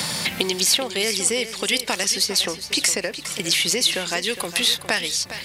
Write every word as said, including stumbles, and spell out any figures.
Une émission réalisée et produite par l'association Pixel Up et diffusée sur Radio Campus Paris.